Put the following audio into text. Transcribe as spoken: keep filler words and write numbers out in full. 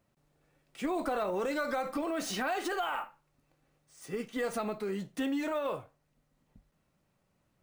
今日から俺が学校の支配者だ。関谷様と言ってみろ。